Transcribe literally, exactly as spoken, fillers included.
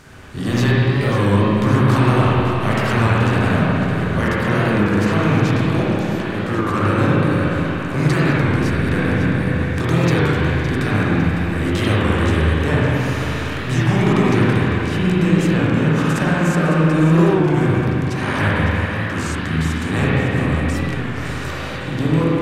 이게 이제 어, 블루 컬러, 화이트 컬러 있잖아요. 화이트 컬러는 그 사람 움직이고 블루 컬러는 그 공장 같은 데서 일하는 노동자들 뜻하는 얘기라고 얘기하는데 미국 노동자들 힘든 삶을 화사한 사운드로 보면 잘 볼 수 있습니다. 이게 뭐